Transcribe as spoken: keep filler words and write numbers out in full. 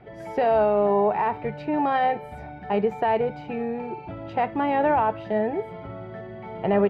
So after two months, I decided to check my other options, and I would